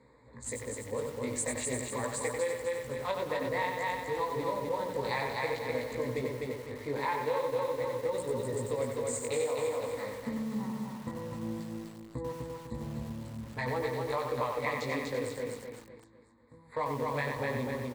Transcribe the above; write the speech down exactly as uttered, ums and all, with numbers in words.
Simply put, the extension is smart stickers. But other than that, you know, we don't want to have packs that are too big. If you have those, those, those will distort the scale. I wanted to talk about edge entrances from Roman.